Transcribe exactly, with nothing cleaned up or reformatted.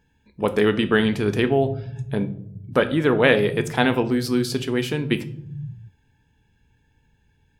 what they would be bringing to the table. And but either way, it's kind of a lose-lose situation. Because